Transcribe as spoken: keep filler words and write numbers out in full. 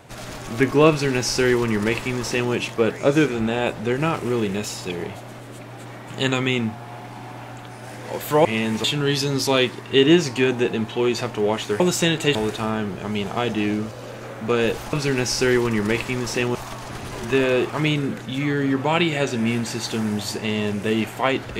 The gloves are necessary when you're making the sandwich, but other than that, they're not really necessary. And I mean, for all hands reasons, like, it is good that employees have to wash their all the sanitation all the time. I mean, I do, but gloves are necessary when you're making the sandwich. The I mean, your your body has immune systems, and they fight